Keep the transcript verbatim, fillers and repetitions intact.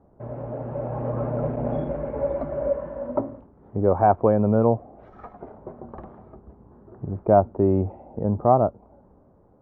You go halfway in the middle, you've got the end product.